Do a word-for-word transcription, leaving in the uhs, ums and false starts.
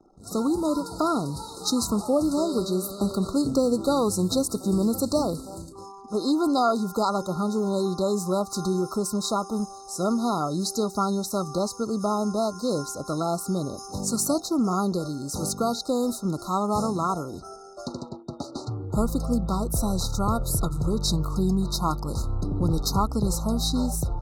So we made it fun. Choose from forty languages and complete daily goals in just a few minutes a day. But even though you've got like one hundred eighty days left to do your Christmas shopping, somehow you still find yourself desperately buying bad gifts at the last minute. So set your mind at ease with scratch games from the Colorado Lottery. Perfectly bite-sized drops of rich and creamy chocolate. When the chocolate is Hershey's,